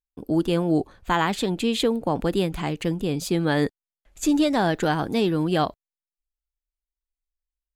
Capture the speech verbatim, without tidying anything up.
五点五法拉盛之声广播电台整点新闻。今天的主要内容有：